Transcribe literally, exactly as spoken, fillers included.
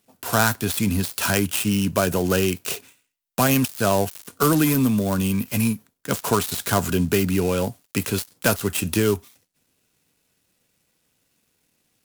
practicing his Tai Chi by the lake by himself early in the morning, and he, of course, is covered in baby oil because that's what you do.